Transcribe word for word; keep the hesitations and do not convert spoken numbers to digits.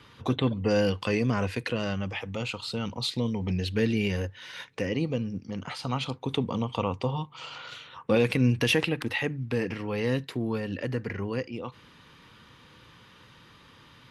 كتب قيمة على فكرة، أنا بحبها شخصيا أصلا، وبالنسبة لي تقريبا من أحسن عشر كتب أنا قرأتها. ولكن أنت شكلك بتحب الروايات والأدب الروائي